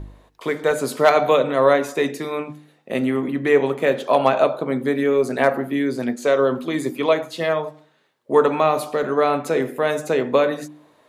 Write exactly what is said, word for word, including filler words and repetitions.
click that subscribe button. All right, stay tuned, and you you'll be able to catch all my upcoming videos and app reviews and et cetera. And please, if you like the channel, word of mouth, spread it around, tell your friends, tell your buddies.